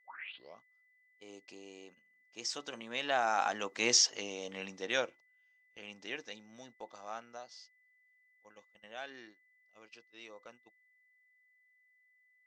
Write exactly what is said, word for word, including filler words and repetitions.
eh, que, que es otro nivel a, a lo que es eh, en el interior. En el interior hay muy pocas bandas. Por lo general, a ver, yo te digo, acá en tu